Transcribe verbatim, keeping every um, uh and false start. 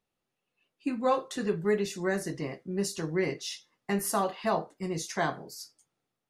He wrote to the British resident, Mister Rich, and sought help in his travels.